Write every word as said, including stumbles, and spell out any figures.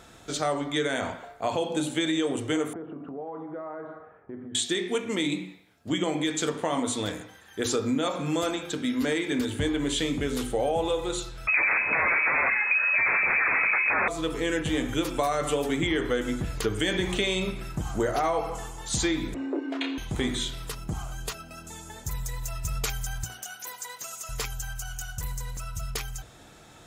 This is how we get out. I hope this video was beneficial to all you guys. If you stick with me, we're going to get to the promised land. It's enough money to be made in this vending machine business for all of us. Positive energy and good vibes over here, baby. The Vending King, we're out. See you. Peace.